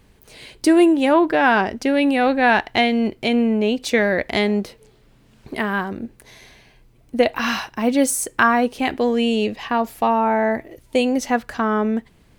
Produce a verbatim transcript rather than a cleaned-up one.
Doing yoga, doing yoga and in nature. And um, the, uh, I just, I can't believe how far things have come